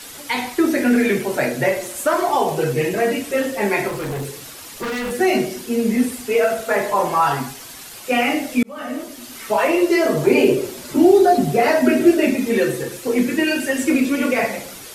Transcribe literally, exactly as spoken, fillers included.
active secondary lymphocytes that some of the dendritic cells and macrophages present in this Peyer's patch or marge can even find their way through the gap between the epithelial cells. So epithelial cells के बीच में जो gap है